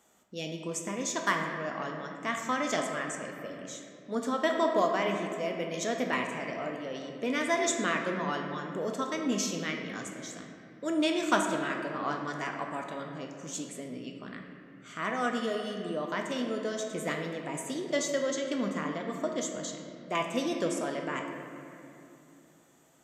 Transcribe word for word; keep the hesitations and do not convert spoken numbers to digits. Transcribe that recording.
یعنی گسترش قلمرو آلمان در خارج از مرزهای فعلیش. مطابق با باور هیتلر به نژاد برتر آریایی، به نظرش مردم آلمان به اتاق نشیمن نیاز داشتن. اون نمیخواست که مردم آلمان در آپارتمان‌های کوچیک زندگی کنن. هر آریایی لیاقت این رو داشت که زمین وسیعی داشته باشه که متعلق به خودش باشه. در طی دو سال بعد